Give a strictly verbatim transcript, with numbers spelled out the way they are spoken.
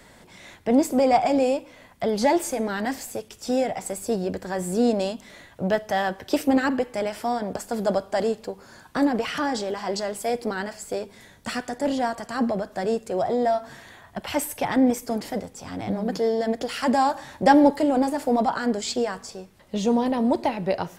بالنسبة لإلي الجلسة مع نفسي كتير أساسية، بتغذيني. بت... كيف بنعبي التليفون بس تفضى بطاريته، أنا بحاجة لهالجلسات مع نفسي حتى ترجع تتعبى بطاريتي، وإلا بحس كأني استنفدت، يعني إنه مثل مثل حدا دمه كله نزف وما بقى عنده شيء يعطيه. جمانة متعبة